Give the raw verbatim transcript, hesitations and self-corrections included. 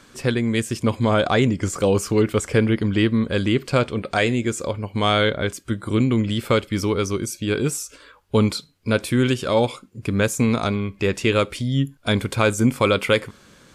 Telling-mäßig nochmal einiges rausholt, was Kendrick im Leben erlebt hat und einiges auch nochmal als Begründung liefert, wieso er so ist, wie er ist. Und natürlich auch gemessen an der Therapie ein total sinnvoller Track.